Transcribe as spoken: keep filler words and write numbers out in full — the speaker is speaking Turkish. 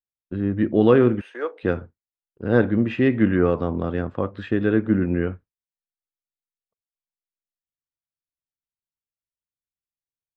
Eee, bir olay örgüsü yok ya. Her gün bir şeye gülüyor adamlar, yani, farklı şeylere gülünüyor.